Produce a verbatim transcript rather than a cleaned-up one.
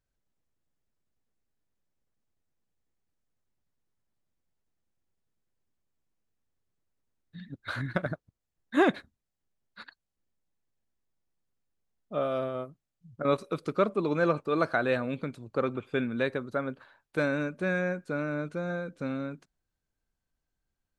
آه. انا افتكرت الاغنيه اللي هتقول لك عليها، ممكن تفكرك بالفيلم، اللي هي كانت بتعمل تا تا تا تا تا.